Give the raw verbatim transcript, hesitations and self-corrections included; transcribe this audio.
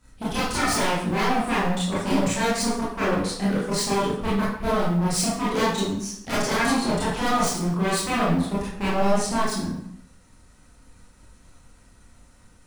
He kept himself well informed of the intrigues of the court and of the state of Macmillan by secret agents, as attitude to carelessly corresponds with Cromwell's statesman.